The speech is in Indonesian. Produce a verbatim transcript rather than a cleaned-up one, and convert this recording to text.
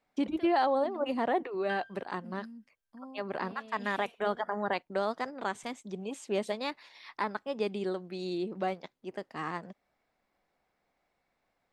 Jadi Itu dia awalnya minum. melihara dua beranak. Mm-mm. Yang Oke. beranak karena ragdoll ketemu ragdoll kan rasanya sejenis, biasanya anaknya jadi lebih banyak gitu kan.